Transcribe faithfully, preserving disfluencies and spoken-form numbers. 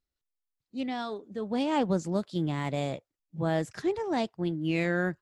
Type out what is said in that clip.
You know, the way I was looking at it was kind of like when you're